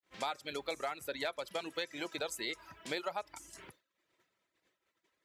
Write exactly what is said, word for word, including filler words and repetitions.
मार्च में local brand सरिया पचपन रुपए किलो की दर से मिल रहा था।